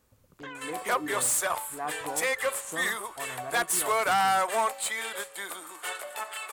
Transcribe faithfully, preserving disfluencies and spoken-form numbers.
Help yourself. Take a few. That's what I want you to do.